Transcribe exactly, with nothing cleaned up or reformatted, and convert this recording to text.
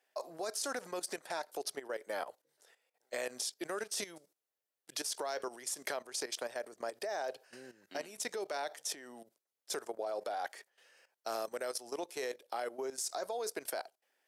what's sort of most impactful to me right now? And in order to describe a recent conversation I had with my dad, mm-hmm. I need to go back to sort of a while back. Um, when I was a little kid, I was, I've always been fat.